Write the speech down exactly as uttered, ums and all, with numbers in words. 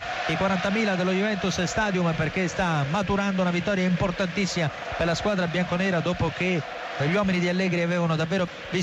i quarantamila dello Juventus Stadium, perché sta maturando una vittoria importantissima per la squadra bianconera dopo che gli uomini di Allegri avevano davvero